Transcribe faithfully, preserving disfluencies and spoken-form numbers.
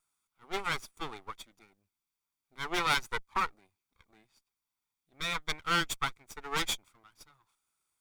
I realize fully what you did, and I realize that partly, at least, you may have been urged by consideration for myself.